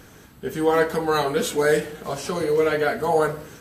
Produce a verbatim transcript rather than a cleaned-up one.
If you want to come around this way, I'll show you what I got going.